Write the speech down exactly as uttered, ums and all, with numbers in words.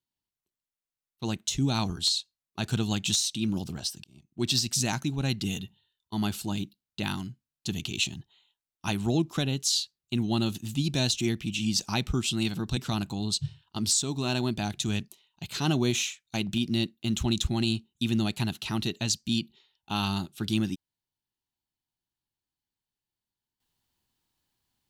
for like two hours. I could have like just steamrolled the rest of the game, which is exactly what I did on my flight down to vacation. I rolled credits in one of the best J R P Gs I personally have ever played, Chronicles. I'm so glad I went back to it. I kind of wish I'd beaten it in twenty twenty, even though I kind of count it as beat uh, for Game of the